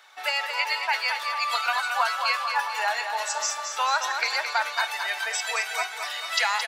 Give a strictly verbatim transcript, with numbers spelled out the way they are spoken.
En el taller encontramos cualquier cantidad de cosas, todas aquellas van a tener descuento ya.